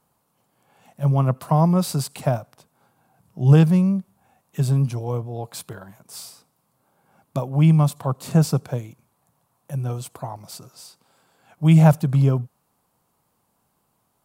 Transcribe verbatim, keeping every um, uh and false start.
And when a promise is kept, living is an enjoyable experience. But we must participate in those promises. We have to be obedient.